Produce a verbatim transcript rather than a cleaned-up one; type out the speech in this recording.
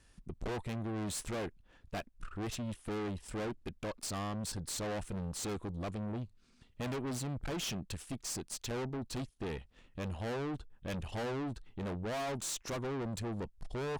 The poor kangaroo's throat, that pretty furry throat that Dot's arms had so often encircled lovingly, and it was impatient to fix its terrible teeth there, and hold and hold in a wild struggle until the poor